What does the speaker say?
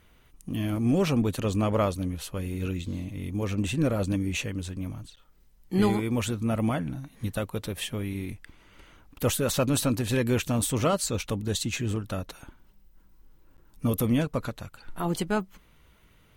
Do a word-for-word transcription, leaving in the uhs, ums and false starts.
можем быть разнообразными в своей жизни и можем действительно разными вещами заниматься. Ну... И, и, может, это нормально, не так это все и... Потому что, с одной стороны, ты всегда говоришь, что надо сужаться, чтобы достичь результата. Но вот у меня пока так. А у тебя